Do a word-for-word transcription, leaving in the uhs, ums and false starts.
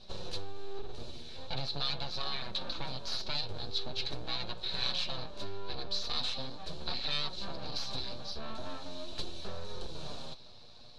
It is my desire to create statements which convey the passion and obsession I have for these things.